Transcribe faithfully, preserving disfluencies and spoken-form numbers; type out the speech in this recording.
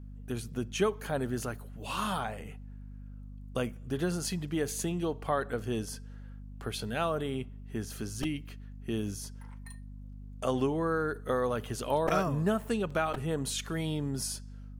there's the joke kind of is like, why? Like, there doesn't seem to be a single part of his personality, his physique, his allure, or like his aura. Oh. Nothing about him screams